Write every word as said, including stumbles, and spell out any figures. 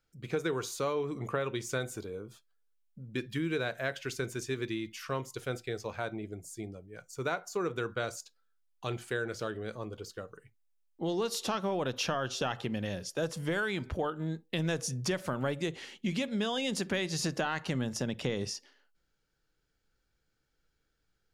because they were so incredibly sensitive, but due to that extra sensitivity, Trump's defense counsel hadn't even seen them yet. So that's sort of their best unfairness argument on the discovery. Well, let's talk about what a charged document is. That's very important, and that's different, right? You get millions of pages of documents in a case.